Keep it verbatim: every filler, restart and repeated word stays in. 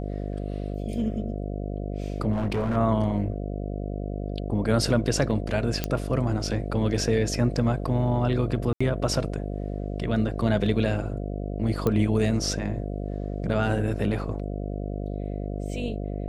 Como que uno como que uno se lo empieza a comprar de cierta forma, no sé, como que se siente más como algo que podría pasarte, que cuando es como una película muy hollywoodense, grabada desde lejos. Sí,